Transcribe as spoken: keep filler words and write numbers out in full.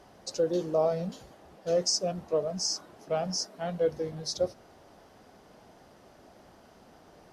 He studied law in Aix-en-Provence, France and at the University of Toulouse.